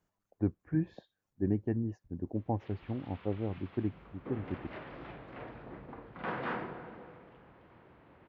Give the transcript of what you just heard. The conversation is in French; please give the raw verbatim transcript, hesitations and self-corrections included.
De plus, des mécanismes de compensation en faveur des collectivités ont été créés.